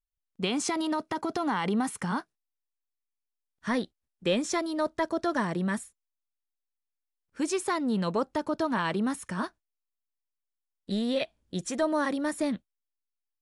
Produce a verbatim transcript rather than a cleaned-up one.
電車に乗ったことがありますか？はい、電車に乗ったことがあります。富士山に登ったことがありますか？いいえ、一度もありません。